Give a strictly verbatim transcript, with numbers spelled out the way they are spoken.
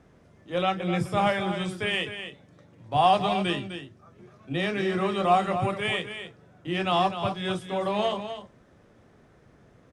ఇలాంటి నిస్సహాయం చూస్తే బాధ ఉంది. నేను ఈ రోజు రాకపోతే ఈయన ఆత్మహత్య చేసుకోవడం